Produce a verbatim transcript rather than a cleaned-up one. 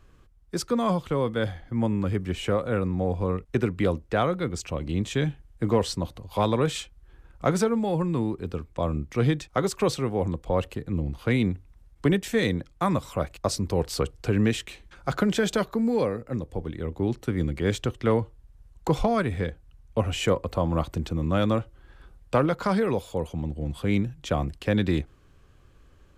Is go náthach leo bheith man na hibre seo ar an móthir idir beal dearg agus trágéinse i gcórsnacht Ghalaris, agus ar an móthir nó idir Barn Droichead agus crosar a bhór na páirce in nún chain. Buinid féin annach chreic as an tórt soit tuirmisc, a chun teisteach go mór ar na pobl ar gúilt a bhí na géisteacht leo, go háirithe ortha seo atá marachtainte na naonar, dar le caithearlach chorcham an gún chain John Kennedy.